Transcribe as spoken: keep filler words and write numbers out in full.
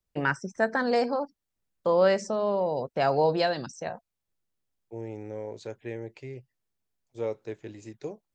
Y más si está tan lejos, todo eso te agobia demasiado. Uy, no, o sea, créeme que, o sea, te felicito